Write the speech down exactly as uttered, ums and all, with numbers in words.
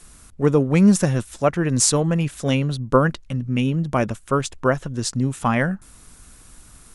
Were the wings that had fluttered in so many flames burnt and maimed by the first breath of this new fire?